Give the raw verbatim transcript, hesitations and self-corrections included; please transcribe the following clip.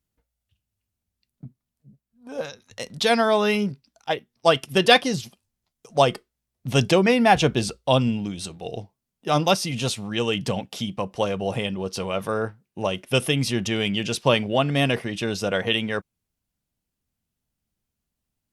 Uh, generally, I like the deck is like the domain matchup is unlosable unless you just really don't keep a playable hand whatsoever. Like the things you're doing, you're just playing one mana creatures that are hitting your